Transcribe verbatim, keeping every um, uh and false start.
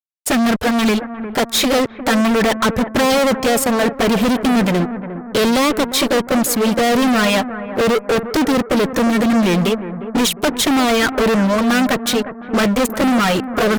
സന്ദർഭങ്ങളിൽ കക്ഷികൾ തങ്ങളുടെ അഭിപ്രായ വ്യത്യാസങ്ങൾ പരിഹരിക്കുന്നതിനും എല്ലാ കക്ഷികൾക്കും സ്വീകാര്യമായ ഒരു ഒത്തുതീർപ്പിലെത്തുന്നതിനും വേണ്ടി നിഷ്പക്ഷമായ ഒരു മൂന്നാം കക്ഷി മധ്യസ്ഥനുമായി പ്രവർത്തിക്കുന്നു.